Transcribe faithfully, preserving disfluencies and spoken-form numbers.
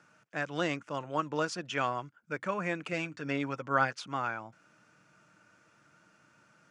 At length, on one blessed jom, the Kohen came to me with a bright smile.